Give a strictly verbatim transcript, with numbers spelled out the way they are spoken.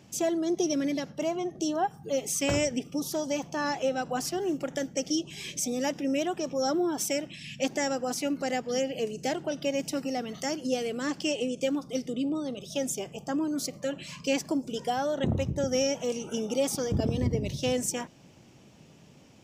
Inicialmente y de manera preventiva eh, se dispuso de esta evacuación. Importante aquí señalar primero que podamos hacer esta evacuación para poder evitar cualquier hecho que lamentar y además que evitemos el turismo de emergencia. Estamos en un sector que es complicado respecto del ingreso de camiones de emergencia.